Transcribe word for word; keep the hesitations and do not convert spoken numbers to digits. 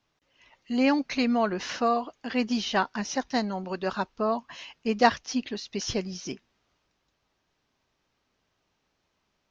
Léon Clément Le Fort rédigea un certain nombre de rapports et d'articles spécialisés.